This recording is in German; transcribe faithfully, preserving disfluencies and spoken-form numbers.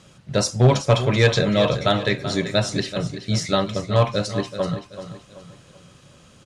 Das Boot patrouillierte im Nordatlantik südwestlich von Island und nordöstlich von